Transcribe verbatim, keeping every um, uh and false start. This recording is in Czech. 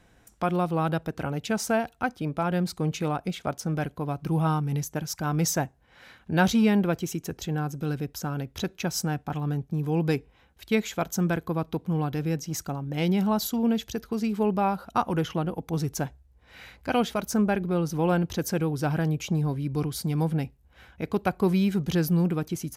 Padla vláda Petra Nečase a tím pádem skončila i Schwarzenbergova druhá ministerská mise. Na říjen dva tisíce třináct byly vypsány předčasné parlamentní volby. V těch Schwarzenbergova TOP nula devět získala méně hlasů než v předchozích volbách a odešla do opozice. Karel Schwarzenberg byl zvolen předsedou zahraničního výboru sněmovny. Jako takový v březnu dva tisíce